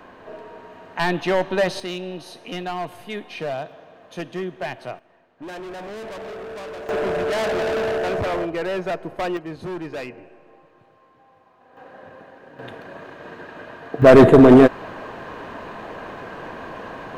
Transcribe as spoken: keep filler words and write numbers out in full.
and your blessings in our future to do better. Na ninamuomba Mungu kwamba siku zijazo kanisa la Uingereza tufanye vizuri zaidi. Bariki Mwenyezi